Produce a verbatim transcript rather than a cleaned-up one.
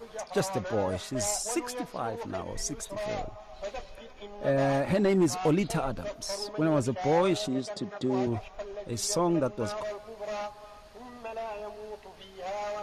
just a boy. She's sixty-five now, or sixty-four. Uh, her name is Olita Adams. When I was a boy, she used to do a song that was